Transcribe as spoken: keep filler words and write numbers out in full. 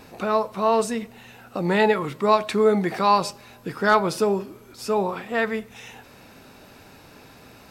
palsy, a man that was brought to him because the crowd was so so heavy.